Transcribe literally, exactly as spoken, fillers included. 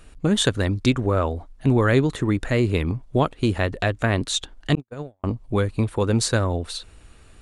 Most of them did well and were able to repay him what he had advanced and go on working for themselves.